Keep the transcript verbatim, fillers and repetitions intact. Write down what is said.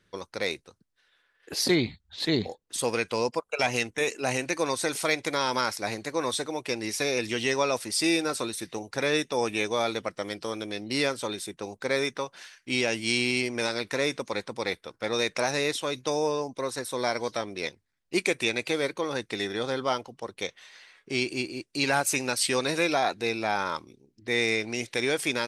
con los créditos. Sí, sí, O- Sobre todo porque la gente, la gente conoce el frente nada más. La gente conoce como quien dice, el yo llego a la oficina, solicito un crédito, o llego al departamento donde me envían, solicito un crédito y allí me dan el crédito por esto, por esto. Pero detrás de eso hay todo un proceso largo también. Y que tiene que ver con los equilibrios del banco, porque, y, y, y y las asignaciones de la, de la, del Ministerio de Finanzas